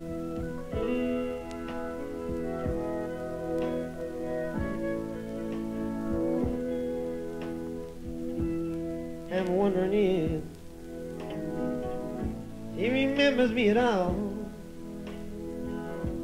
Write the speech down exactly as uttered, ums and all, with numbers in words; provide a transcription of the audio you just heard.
I'm wondering if he remembers me at all.